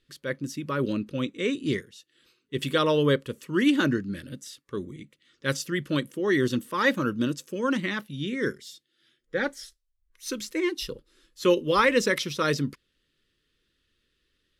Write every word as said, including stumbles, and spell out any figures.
expectancy by one point eight years. If you got all the way up to three hundred minutes per week, that's three point four years, and five hundred minutes, four and a half years. That's substantial. So why does exercise improve?